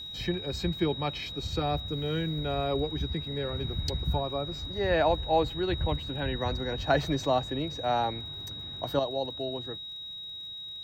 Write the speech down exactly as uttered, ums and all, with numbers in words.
Sinfield much this afternoon. Uh, what was your thinking there? Only the what the five overs? Yeah, I, I was really conscious of how many runs we're going to chase in this last innings. Um, I feel like while the ball was. Re-